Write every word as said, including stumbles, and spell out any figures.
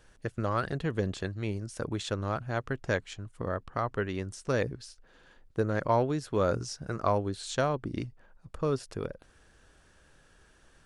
if non-intervention means that we shall not have protection for our property in slaves, then I always was, and always shall be, opposed to it.